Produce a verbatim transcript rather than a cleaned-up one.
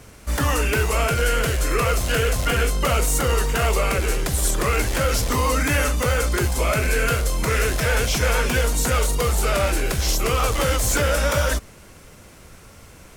Куевали, кровь кипит, басуковали. Сколько ж дури в этой твари. Мы качаемся в спортзале, чтобы все